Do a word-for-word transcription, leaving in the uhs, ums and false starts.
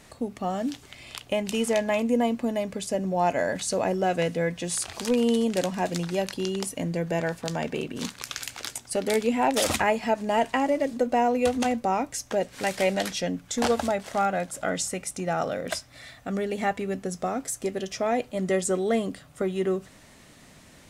coupon. And these are ninety-nine point nine percent water, so I love it. They're just green, they don't have any yuckies, and they're better for my baby. So there you have it. I have not added the value of my box, but like I mentioned, two of my products are sixty dollars. I'm really happy with this box. Give it a try, and there's a link for you to